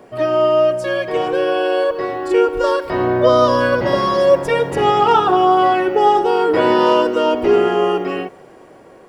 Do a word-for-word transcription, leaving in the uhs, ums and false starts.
Go together to pluck wild mountain thyme all around the blooming